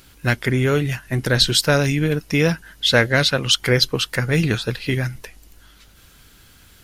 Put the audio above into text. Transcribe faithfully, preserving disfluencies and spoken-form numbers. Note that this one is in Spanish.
La criolla, entre asustada y divertida, se agarra a los crespos cabellos del gigante.